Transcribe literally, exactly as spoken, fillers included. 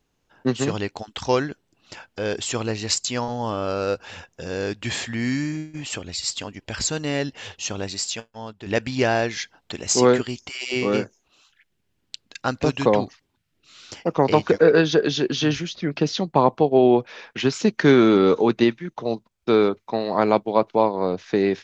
Mhm. sur les contrôles, euh, sur la gestion euh, euh, du flux, sur la gestion du personnel, sur la gestion de l'habillage, de la Ouais, ouais. sécurité, un peu de D'accord. tout. D'accord. Et Donc, du euh, j'ai j'ai- j'ai juste une question par rapport au. Je sais que au début, quand, euh, quand un laboratoire euh, fait